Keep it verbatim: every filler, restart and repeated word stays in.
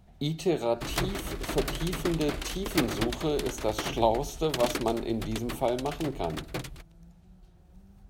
Iterativ vertiefende Tiefensuche ist das Schlauste, was man in diesem Fall machen kann.